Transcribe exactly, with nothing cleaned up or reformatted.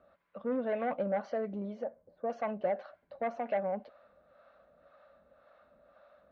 Rue Raymond et Martial Glise, soixante-quatre, trois cent quarante